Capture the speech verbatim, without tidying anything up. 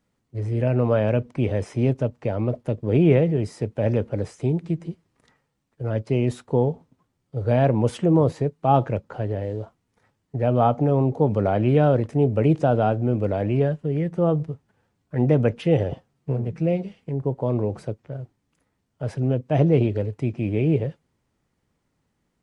Jazeera नुमा अरब की हैसियत अब क़यामत तक वही है जो इससे पहले फ़लस्तीन की थी। चुनांचे इसको गैर मुस्लिमों से पाक रखा जाएगा। जब आपने उनको बुला लिया और इतनी बड़ी तादाद में बुला लिया तो ये तो अब अंडे बच्चे हैं, वो निकलेंगे, इनको कौन रोक सकता है। असल में पहले ही गलती की गई है।